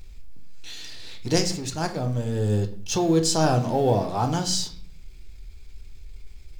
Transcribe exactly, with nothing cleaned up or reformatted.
I dag skal vi snakke om øh, to et sejren over Randers.